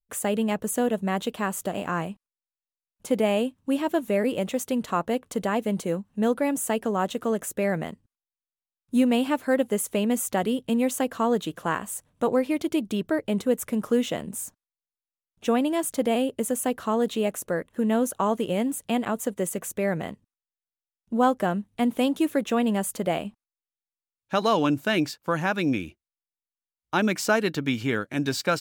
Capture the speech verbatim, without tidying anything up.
Exciting episode of Magicasta A I. Today, we have a very interesting topic to dive into: Milgram's psychological experiment. You may have heard of this famous study in your psychology class, but we're here to dig deeper into its conclusions. Joining us today is a psychology expert who knows all the ins and outs of this experiment. Welcome, and thank you for joining us today. Hello and thanks for having me. I'm excited to be here and discuss